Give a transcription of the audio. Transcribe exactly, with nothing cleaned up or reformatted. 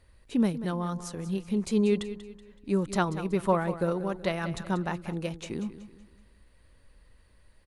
She made no answer, and he continued, "You'll tell me before I go what day I'm to come back and get you."